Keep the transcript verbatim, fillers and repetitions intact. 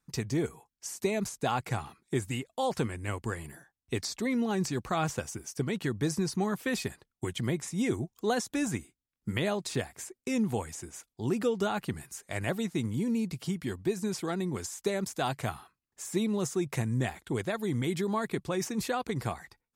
to do. Stamps dot com is the ultimate no-brainer. It streamlines your processes to make your business more efficient, which makes you less busy. Mail checks, invoices, legal documents, and everything you need to keep your business running with Stamps dot com. Seamlessly connect with every major marketplace and shopping cart.